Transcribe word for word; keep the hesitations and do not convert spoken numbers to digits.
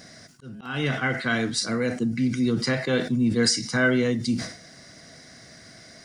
The Baia archives are at the Biblioteca Universitaria de